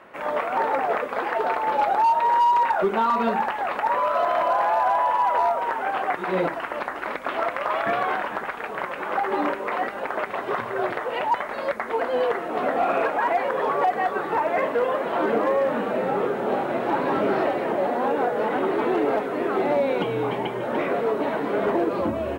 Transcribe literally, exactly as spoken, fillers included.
Guten Abend. Wie geht's?